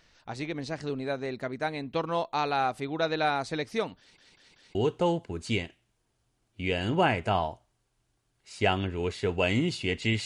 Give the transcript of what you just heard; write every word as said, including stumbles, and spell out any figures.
Así que mensaje de unidad del capitán en torno a la figura de la selección. 无都不见，员外道，相如是文学之